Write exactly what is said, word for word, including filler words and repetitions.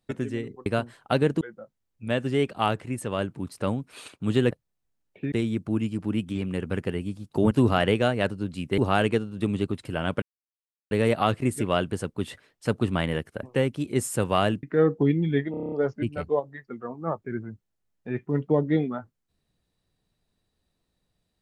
सही तुझे में बहुत देखा, सुन अगर तू, बेटा। मैं तुझे एक आखिरी सवाल पूछता हूँ। मुझे लगता ठीक। है ये पूरी की पूरी गेम निर्भर करेगी कि कौन तू हारेगा या तो तू जीते। तू हार गया तो तुझे मुझे कुछ खिलाना पड़ेगा। ये आखिरी ठीक है। सवाल पे सब कुछ, सब कुछ मायने रखता हाँ, है कि इस सवाल। ठीक है कोई नहीं, लेकिन वैसे ठीक मैं है। तो आगे चल रहा हूँ ना तेरे से, एक पॉइंट तो आगे हूँ मैं।